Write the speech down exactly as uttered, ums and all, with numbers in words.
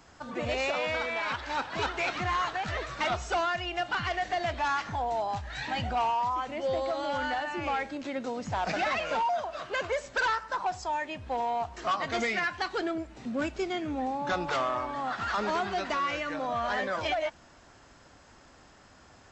Hindi, grabe. I'm sorry, napaano talaga ako. My God, si Chris, teka muna. Si Marky yung pinag-uusapan. Yeah, I know. Na-distract ako. Sorry po. Oh, Na-distract kami. ako nung... Boy, tinan mo. Ganda. Oh, Ang all ganda the diamonds. I know.